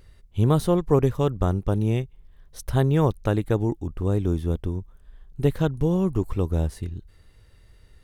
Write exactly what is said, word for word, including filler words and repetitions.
হিমাচল প্ৰদেশত বানপানীয়ে স্থানীয় অট্টালিকাবোৰ উটুৱাই লৈ যোৱাটো দেখাত বৰ দুখ লগা আছিল।